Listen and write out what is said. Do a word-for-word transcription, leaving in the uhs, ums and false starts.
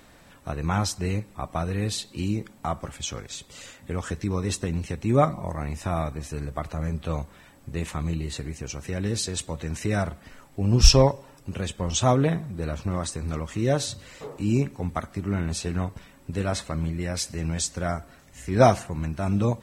además de a padres y a profesores. El objetivo de esta iniciativa, organizada desde el Departamento de Familia y Servicios Sociales, es potenciar un uso responsable de las nuevas tecnologías y compartirlo en el seno de las familias de nuestra ciudad, fomentando